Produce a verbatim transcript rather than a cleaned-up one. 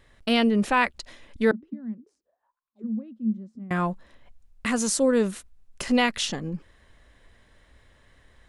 And in fact, your appearance, your waking just now, has a sort of connection.